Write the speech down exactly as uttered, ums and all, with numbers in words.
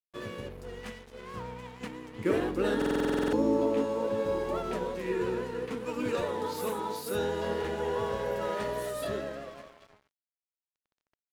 Cœur plein d'amour, mon Dieu, brûlant sans cesse.